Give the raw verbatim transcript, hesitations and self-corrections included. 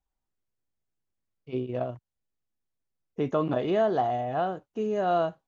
thì ờ, thì tôi nghĩ á là á, cái ờ,